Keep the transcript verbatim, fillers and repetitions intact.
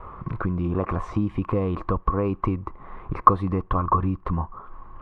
quindi le classifiche, il top rated, il cosiddetto algoritmo.